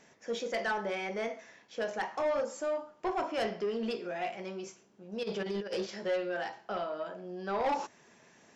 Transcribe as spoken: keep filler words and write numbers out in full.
So she sat down there and then she was like, oh, so both of you are doing lit, right? And then we, me and Jolene looked at each other and we were like, uh, no.